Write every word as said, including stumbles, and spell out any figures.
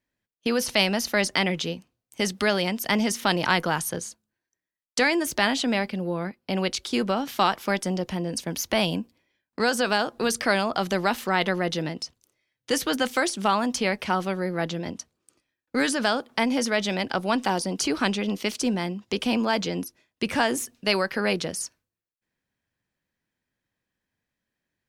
He was famous for his energy, his brilliance, and his funny eyeglasses. During the Spanish-American War, in which Cuba fought for its independence from Spain, Roosevelt was colonel of the Rough Rider Regiment. This was the first volunteer cavalry regiment. Roosevelt and his regiment of one thousand two hundred fifty men became legends because they were courageous.